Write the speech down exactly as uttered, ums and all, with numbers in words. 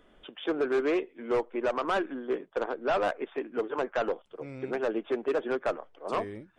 succión del bebé, lo que la mamá le traslada es el, lo que se llama el calostro, mm. que no es la leche entera, sino el calostro, ¿no? Sí.